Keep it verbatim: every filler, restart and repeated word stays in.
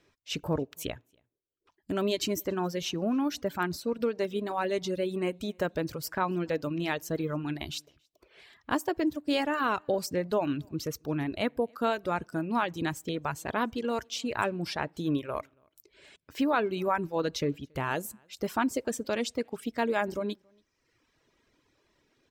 și corupție. În o mie cinci sute nouăzeci și unu, Ștefan Surdul devine o alegere inedită pentru scaunul de domnie al țării românești. Asta pentru că era os de domn, cum se spune în epocă, doar că nu al dinastiei Basarabilor, ci al Mușatinilor. Fiul al lui Ioan Vodă cel Viteaz, Ștefan se căsătorește cu fiica lui Andronic